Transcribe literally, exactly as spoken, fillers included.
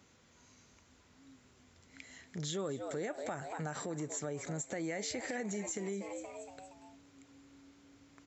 джой пеппа находит своих настоящих родителей